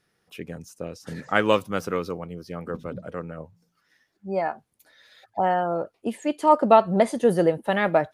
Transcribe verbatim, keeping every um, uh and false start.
against us. And I loved Mesut Ozil when he was younger, but I don't know. Yeah. Uh, if we talk about Mesut Ozil in Fenerbahçe,